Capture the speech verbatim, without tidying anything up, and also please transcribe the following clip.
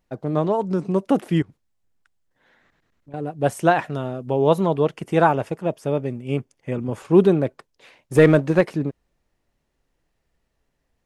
كنا نقعد نتنطط فيهم. لا لا، بس لا، احنا بوظنا ادوار كتيرة على فكرة، بسبب ان ايه، هي المفروض انك زي ما اديتك الم...